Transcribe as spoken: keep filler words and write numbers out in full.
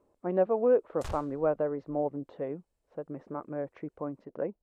"I never work for a family where there is more than two," said Miss McMurtry pointedly.